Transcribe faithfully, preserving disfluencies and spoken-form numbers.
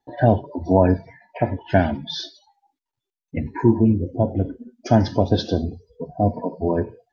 help avoid traffic jams. Improving the public transport system will help avoid